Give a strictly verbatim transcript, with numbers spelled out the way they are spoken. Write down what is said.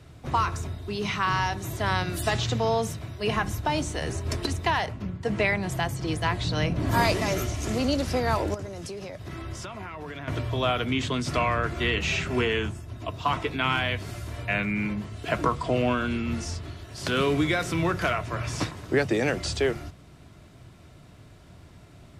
box. We have some vegetables. We have spices. Just got the bare necessities, actually. All right, guys, we need to figure out what we're going to do here. Somehow we're going to have to pull out a Michelin star dish with a pocket knife and peppercorns. So we got some work cut out for us. We got the innards, too.